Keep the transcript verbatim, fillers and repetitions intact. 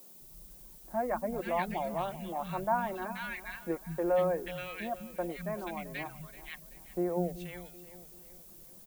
ถ้าอยากให้หยุดร้องหมอว่าหมอทำได้นะหยุดไปเลยเงียบสนิทแน่นอนเนี่ยชิล